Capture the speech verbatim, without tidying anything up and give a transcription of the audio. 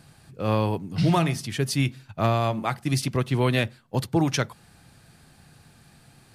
humanisti, všetci aktivisti proti vojne odporúčajú